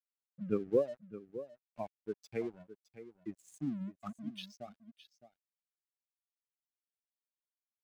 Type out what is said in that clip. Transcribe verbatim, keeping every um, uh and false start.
The work, the work of the tailor, the tailor is seen on each side, each side.